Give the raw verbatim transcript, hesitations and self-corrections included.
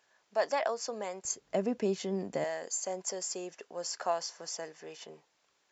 But that also meant every patient the centre saved was cause for celebration